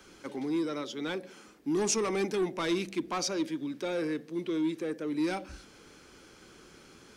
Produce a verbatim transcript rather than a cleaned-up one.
La comunidad internacional no solamente es un país que pasa dificultades desde el punto de vista de estabilidad,